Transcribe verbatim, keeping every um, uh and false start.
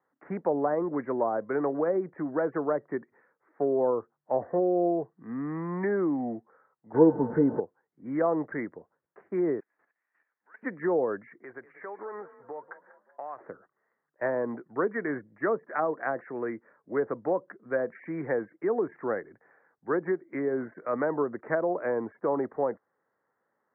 keep a language alive, but in a way to resurrect it for a whole new group of people, young people, kids. Bridget George is a children's book author, and Bridget is just out actually with a book that she has illustrated. Bridget is a member of the Kettle and Stony Point